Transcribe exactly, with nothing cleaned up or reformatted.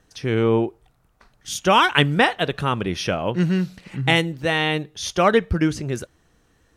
to start. I met at a comedy show mm-hmm. Mm-hmm. and then started producing his